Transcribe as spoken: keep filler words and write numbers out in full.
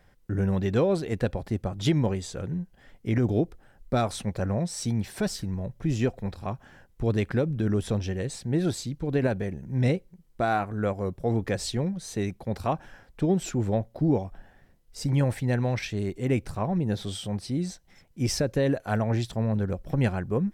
Le nom des Doors est apporté par Jim Morrison et le groupe, par son talent, signe facilement plusieurs contrats pour des clubs de Los Angeles, mais aussi pour des labels. Mais, par leur provocation, ces contrats tournent souvent court. Signant finalement chez Elektra en dix-neuf cent soixante-six, ils s'attellent à l'enregistrement de leur premier album,